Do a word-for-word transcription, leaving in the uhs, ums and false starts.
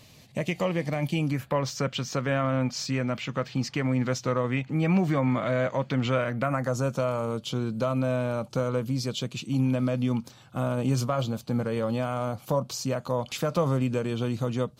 Jakiekolwiek rankingi w Polsce, przedstawiając je na przykład chińskiemu inwestorowi, nie mówią e, o tym, że dana gazeta, czy dana telewizja, czy jakieś inne medium e, jest ważne w tym rejonie, a Forbes jako światowy lider, jeżeli chodzi o